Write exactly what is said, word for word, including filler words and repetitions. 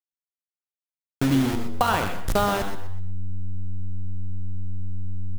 礼拜三。